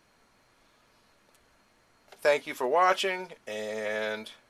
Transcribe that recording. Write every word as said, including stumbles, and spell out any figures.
Thank you for watching, and